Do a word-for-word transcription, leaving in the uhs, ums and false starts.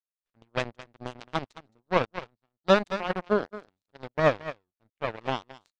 When, when the men hunt in the woods, learn to ride a horse and a bow and throw a lance.